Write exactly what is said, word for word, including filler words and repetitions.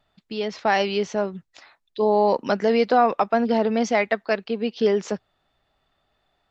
P S five ये सब। तो मतलब ये तो अ- अपन घर में सेटअप करके भी खेल सकते।